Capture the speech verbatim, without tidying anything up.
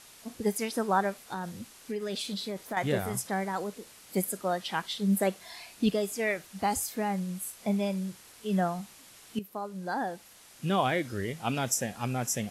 because there's a lot of um, relationships that yeah. doesn't start out with physical attractions. Like, you guys are best friends, and then, you know, you fall in love. No, I agree. I'm not saying I'm not saying